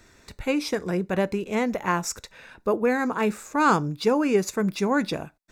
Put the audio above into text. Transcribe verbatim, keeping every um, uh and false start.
patiently, but at the end asked, "But where am I from? Joey is from Georgia."